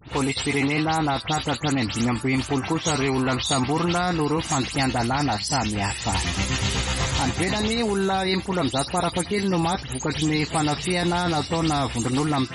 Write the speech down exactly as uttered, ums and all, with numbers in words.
Polisy firenena nahatratra hatrany amin'ny dimy amby enimpolo kosa ireo olona misamborona no ireo fandikan-dalàna samy hafa. Antoerany olona enimpolo amby zato farafahakeliny no maty vokatry ny fanafihana nataona vondron'olona